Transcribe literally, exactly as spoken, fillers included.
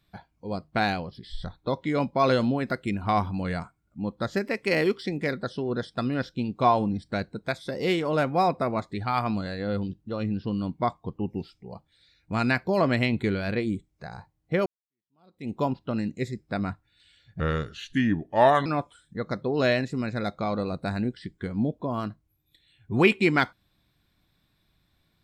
ovat pääosissa. Toki on paljon muitakin hahmoja, mutta se tekee yksinkertaisuudesta myöskin kaunista, että tässä ei ole valtavasti hahmoja, joihin, joihin sun on pakko tutustua, vaan nämä kolme henkilöä riittää. He ovat Martin Comptonin esittämä Steve Arnott, joka tulee ensimmäisellä kaudella tähän yksikköön mukaan. Wiki Mac